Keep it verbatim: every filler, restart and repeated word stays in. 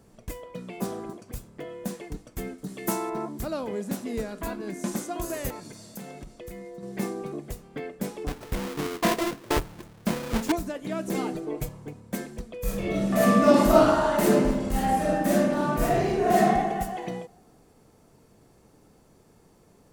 Hallo, wir sind die Atlantis Soundband. Schon seid ihr dran.